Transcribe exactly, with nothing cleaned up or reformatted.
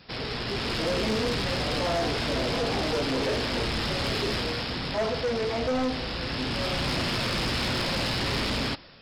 Positive,